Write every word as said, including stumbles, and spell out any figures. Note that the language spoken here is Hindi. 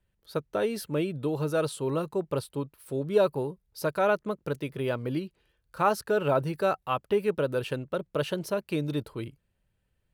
सत्ताईस मई दो हजार सोलह को प्रस्तुत फ़ोबिया को सकारात्मक प्रतिक्रिया मिली, खासकर राधिका आप्टे के प्रदर्शन पर प्रशंसा केंद्रित हुई।